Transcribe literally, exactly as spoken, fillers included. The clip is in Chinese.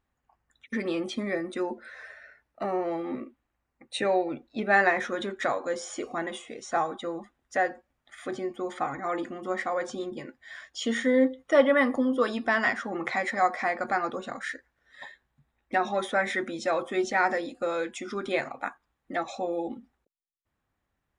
就是年轻人就嗯就一般来说就找个喜欢的学校，就在附近租房，然后离工作稍微近一点的。其实在这边工作一般来说我们开车要开个半个多小时，然后算是比较最佳的一个居住点了吧。然后